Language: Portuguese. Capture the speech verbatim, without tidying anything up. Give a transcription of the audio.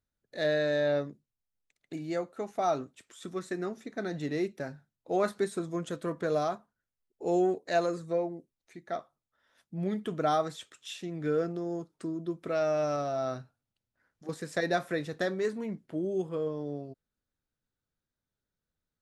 É, e é o que eu falo, tipo, se você não fica na direita, ou as pessoas vão te atropelar, ou elas vão ficar muito bravas, tipo, te xingando tudo pra você sair da frente. Até mesmo empurram.